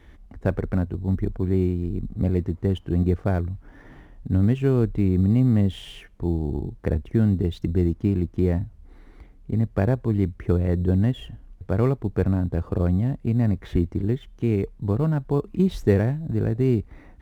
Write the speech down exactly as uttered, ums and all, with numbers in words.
θα έπρεπε να το πούν πιο πολύ οι μελετητές του εγκεφάλου. Νομίζω ότι οι μνήμες που κρατιούνται στην παιδική ηλικία είναι πάρα πολύ πιο έντονες, παρόλα που περνάνε τα χρόνια, είναι ανεξίτηλες και μπορώ να πω ύστερα, δηλαδή